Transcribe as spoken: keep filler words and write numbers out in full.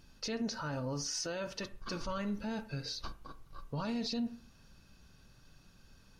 Gentiles served a divine purpose. Why are Gent...